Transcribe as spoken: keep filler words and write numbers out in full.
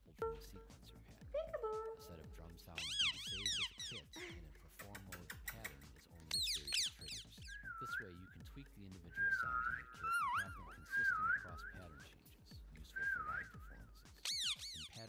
from the sequencer pad. Peekaboo. A set of drum sounds can be saved as a kit, and a perform mode pattern is only a series of triggers. This way you can tweak the individual sounds in your kit and have them consistent across pattern changes, useful for live performances. In pattern